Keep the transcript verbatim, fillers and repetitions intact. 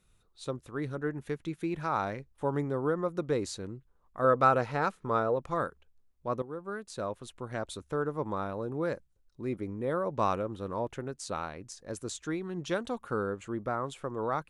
some three hundred fifty feet high, forming the rim of the basin, are about a half mile apart, while the river itself is perhaps a third of a mile in width, leaving narrow bottoms on alternate sides as the stream in gentle curves rebounds from the rocky